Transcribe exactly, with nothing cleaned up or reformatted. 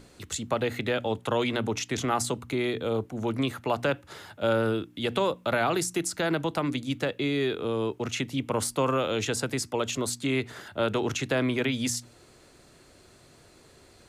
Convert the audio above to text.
v případech jde o troj- nebo čtyřnásobky původních plateb. Je to realistické, nebo tam vidíte i určitý prostor, že se ty společnosti do určité míry jistí